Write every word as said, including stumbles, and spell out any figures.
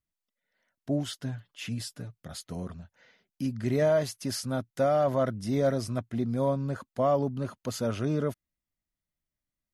Пусто, чисто, просторно. И грязь, теснота в орде разноплеменных палубных пассажиров